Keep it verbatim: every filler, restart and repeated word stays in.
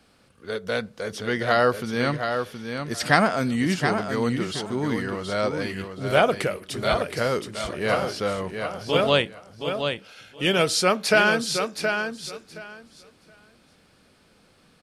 That that that's a big hire for them. Hire for them. It's kind of unusual to go into a school year without a without a coach. Without a coach. Yeah. So yeah. A little late. A little late. You know, sometimes, sometimes, sometimes.